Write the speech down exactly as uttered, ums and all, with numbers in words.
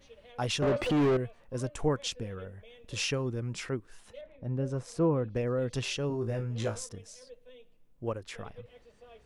I shall appear as a torch-bearer to show them truth, and as a sword-bearer to show them justice. What a triumph.